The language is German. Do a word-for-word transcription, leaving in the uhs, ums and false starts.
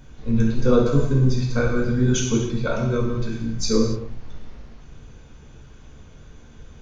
In der Literatur finden sich teilweise widersprüchliche Angaben und Definitionen.